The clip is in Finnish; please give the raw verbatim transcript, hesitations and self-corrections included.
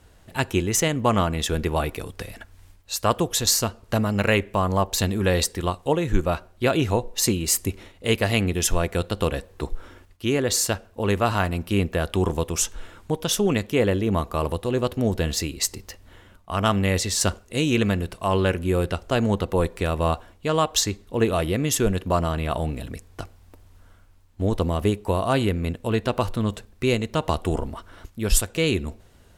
äkilliseen banaaninsyöntivaikeuteen. Statuksessa tämän reippaan lapsen yleistila oli hyvä ja iho siisti, eikä hengitysvaikeutta todettu. Kielessä oli vähäinen kiinteä turvotus, mutta suun ja kielen limakalvot olivat muuten siistit. Anamneesissa ei ilmennyt allergioita tai muuta poikkeavaa, ja lapsi oli aiemmin syönyt banaania ongelmitta. Muutamaa viikkoa aiemmin oli tapahtunut pieni tapaturma, jossa Keinu